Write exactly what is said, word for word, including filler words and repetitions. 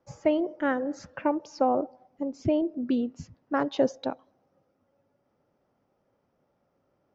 Saint Anne's, Crumpsall and Saint Bede's, Manchester.